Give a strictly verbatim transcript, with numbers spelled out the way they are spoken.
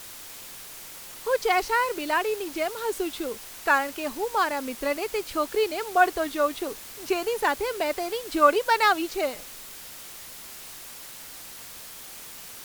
હું ચેશાયર બિલાડીની જેમ હસું છું કારણ કે હું મારા મિત્રને તે છોકરીને મળતો જોઉં છું જેની સાથે મેં તેની જોડી બનાવી છે.